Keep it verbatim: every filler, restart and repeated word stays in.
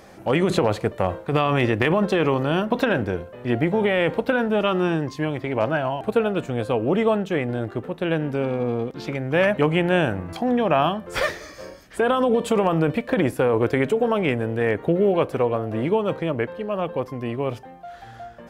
어 이거 진짜 맛있겠다. 그 다음에 이제 네 번째로는 포틀랜드. 이제 미국에 포틀랜드라는 지명이 되게 많아요. 포틀랜드 중에서 오리건주에 있는 그 포틀랜드식인데 여기는 석류랑 세라노 고추로 만든 피클이 있어요. 그 되게 조그만 게 있는데 그거가 들어가는데 이거는 그냥 맵기만 할 것 같은데 이거